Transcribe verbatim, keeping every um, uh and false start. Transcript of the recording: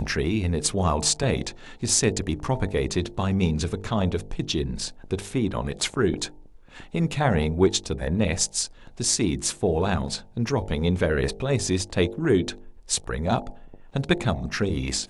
tree in its wild state is said to be propagated by means of a kind of pigeons that feed on its fruit, in carrying which to their nests the seeds fall out and dropping in various places take root, spring up and become trees.